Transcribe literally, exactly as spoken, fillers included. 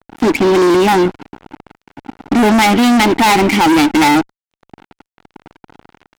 สืบเพียงนี้ยังรู้ไหมเรื่องนั้นกลายเป็นข่าวใหญ่ไปแล้ว